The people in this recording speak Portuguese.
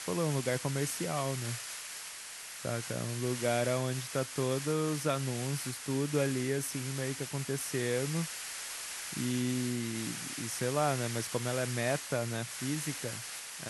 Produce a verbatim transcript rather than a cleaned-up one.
falou, um lugar comercial, né? Saca? Um lugar onde tá todos os anúncios, tudo ali, assim, meio que acontecendo. E, e sei lá, né? Mas como ela é meta, né? Física,